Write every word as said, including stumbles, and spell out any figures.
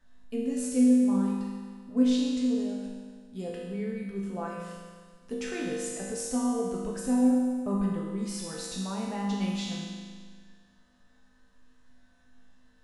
In this state of mind, wishing to live, yet wearied with life, the treatise at the stall of the bookseller opened a resource to my imagination.